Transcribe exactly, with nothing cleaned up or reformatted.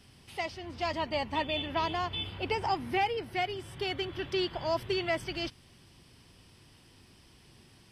Sessions Judge are there, Dharmendra Rana. It is a very, very scathing critique of the investigation.